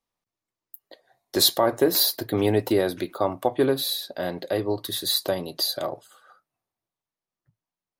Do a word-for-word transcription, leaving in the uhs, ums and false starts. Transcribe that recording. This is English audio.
Despite this, the community has become populous and able to sustain itself.